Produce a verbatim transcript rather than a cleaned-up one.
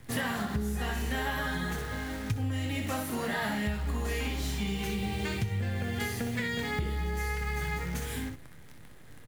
Tamu sana, umenipa furaha ya kuishi.